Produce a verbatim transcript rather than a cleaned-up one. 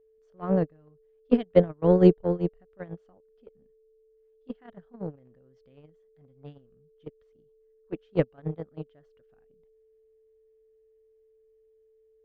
Long ago, he had been a roly-poly pepper and salt kitten. He had a home in those days, and a name, Gypsy, which he abundantly justified.